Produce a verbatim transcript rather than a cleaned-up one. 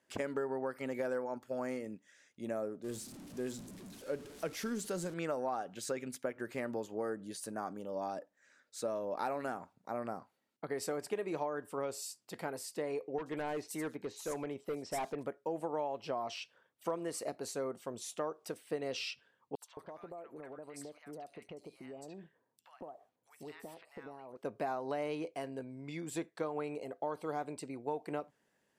Kimber were working together at one point, and you know, there's there's a, a truce doesn't mean a lot, just like Inspector Campbell's word used to not mean a lot. So I don't know. I don't know. Okay, so it's going to be hard for us to kind of stay organized here because so many things happen. But overall, Josh, from this episode, from start to finish, we'll talk about, you know, whatever mix we have to pick at the end. But with that finale, the ballet and the music going and Arthur having to be woken up,